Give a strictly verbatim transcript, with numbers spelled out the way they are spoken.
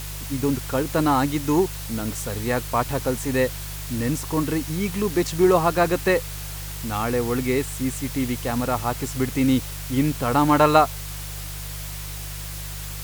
ಇದೊಂದ್ ಕಳ್ತನ ಆಗಿದ್ದು ನಂಗ್ ಸರ್ಯಾಗ್ ಪಾಠ ಕಲ್ಸಿದೆ. ನೆನ್ಸ್ಕೊಂಡ್ರೆ ಈಗ್ಲೂ ಬೆಚ್ಚ ಬೀಳೋ ಹಾಗಾಗತ್ತೆ. ನಾಳೆ ಒಳ್ಗೆ C C T V camera ಹಾಕಿಸ್ಬಿಡ್ತೀನಿ, ಇನ್ ತಡ ಮಾಡಲ್ಲ.